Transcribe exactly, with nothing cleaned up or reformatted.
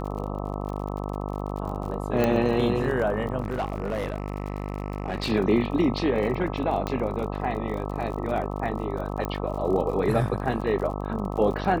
啊，类似于励志啊、人生指导之类的。啊，这个励励志、人生指导这种就太那个太有点太那个太扯了。我我一般不看这种，我看